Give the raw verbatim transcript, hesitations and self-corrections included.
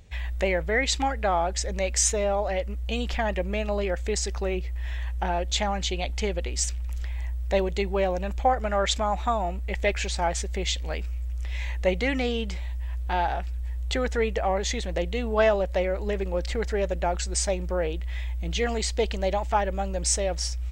They are very smart dogs, and they excel at any kind of mentally or physically uh, challenging activities. They would do well in an apartment or a small home if exercised sufficiently. They do need uh, two or three, or excuse me, they do well if they are living with two or three other dogs of the same breed. And generally speaking, they don't fight among themselves